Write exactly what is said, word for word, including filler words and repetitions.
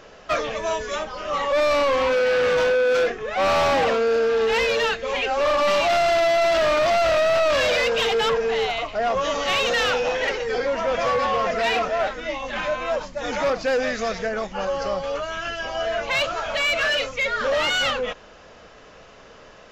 Come on, bro. You're getting off it. Who's got to say these ones getting off, mate?